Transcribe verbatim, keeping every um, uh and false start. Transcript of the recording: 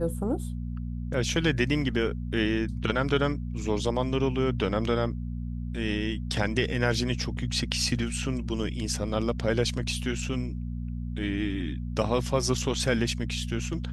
yapıyorsunuz? Ya şöyle dediğim gibi e, dönem dönem zor zamanlar oluyor. Dönem dönem e, kendi enerjini çok yüksek hissediyorsun. Bunu insanlarla paylaşmak istiyorsun. E, daha fazla sosyalleşmek istiyorsun.